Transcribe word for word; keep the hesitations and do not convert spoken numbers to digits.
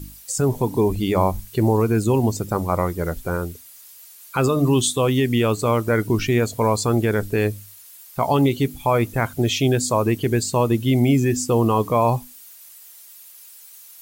سنخ و گروهیا که مورد ظلم و ستم قرار گرفتند. از آن روستایی بیازار در گوشه از خراسان گرفته تا آن یکی پای تخت نشین ساده که به سادگی میزیسته و ناگاه